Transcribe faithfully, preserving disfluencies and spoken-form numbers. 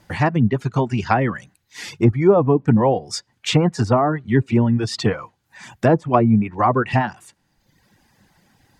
are having difficulty hiring. If you have open roles, chances are you're feeling this too. That's why you need Robert Half.